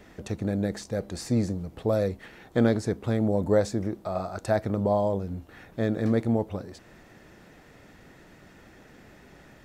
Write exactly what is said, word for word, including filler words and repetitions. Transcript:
Taking that next step to seizing the play, and like I said, playing more aggressive, uh, attacking the ball, and, and, and making more plays.